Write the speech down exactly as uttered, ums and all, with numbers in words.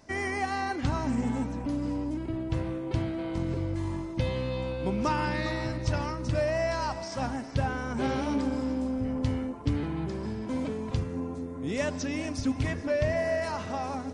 Seems to give me a heart